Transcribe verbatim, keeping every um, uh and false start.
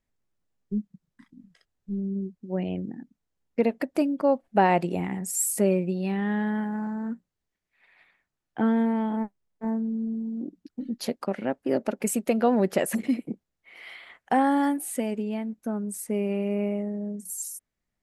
Mm, Buena. Creo que tengo varias. Sería... ah, mm, checo rápido porque sí tengo muchas. Ah, sería entonces...